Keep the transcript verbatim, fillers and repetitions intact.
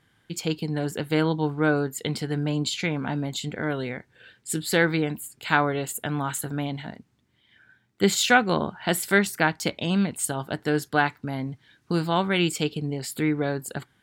taken those available roads into the mainstream I mentioned earlier: subservience, cowardice, and loss of manhood. This struggle has first got to aim itself at those black men who have already taken those three roads of